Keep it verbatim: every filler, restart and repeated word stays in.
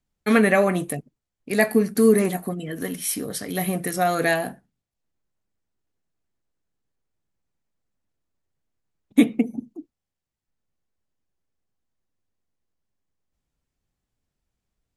De una manera bonita. Y la cultura y la comida es deliciosa y la gente es adorada.